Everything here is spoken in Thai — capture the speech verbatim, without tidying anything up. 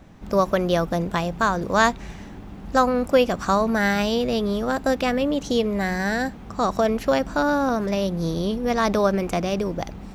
ตัวคนเดียวเกินไปเปล่าหรือว่าลองคุยกับเขาไหมอะไรอย่างนี้ว่าเออแกไม่มีทีมนะขอคนช่วยเพิ่มอะไรอย่างนี้เวลาโดนมันจะได้ดูแบบ